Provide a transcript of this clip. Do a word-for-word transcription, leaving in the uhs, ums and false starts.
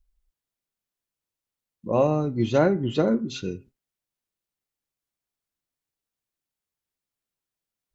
Aa, güzel güzel bir şey.